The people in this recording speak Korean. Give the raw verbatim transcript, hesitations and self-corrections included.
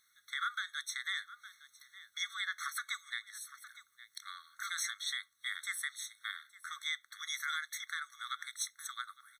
대만 반도체는 미국에는 다섯 개 공장이 있어요. 다섯 개 공장이 있어요. 티에스엠씨, 예. 티에스엠씨. 예. 거기에 돈이 들어가는 투입하는 규모가 백십조가 넘어요.